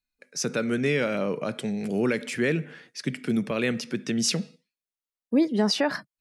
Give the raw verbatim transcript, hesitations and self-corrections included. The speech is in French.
ça t'a mené à, à ton rôle actuel. Est-ce que tu peux nous parler un petit peu de tes missions ? Oui, bien sûr.